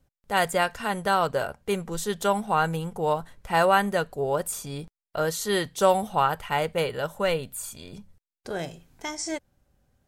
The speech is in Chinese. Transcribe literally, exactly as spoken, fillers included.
大家看到的并不是中华民国台湾的国旗，而是中华台北的会旗。对，但是